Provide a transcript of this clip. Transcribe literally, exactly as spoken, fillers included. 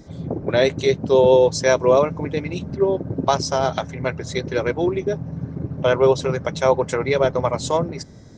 Una vez que esto sea aprobado en el Comité de Ministros, pasa a firmar el Presidente de la República, para luego ser despachado a Contraloría para tomar razón y